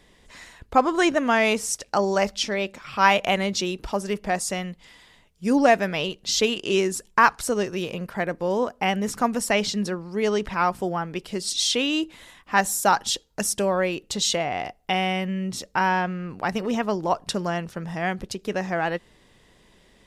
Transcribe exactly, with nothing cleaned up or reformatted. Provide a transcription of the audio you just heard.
Probably the most electric, high energy, positive person you'll ever meet. She is absolutely incredible. And this conversation's a really powerful one because she has such a story to share. And um, I think we have a lot to learn from her, in particular her attitude.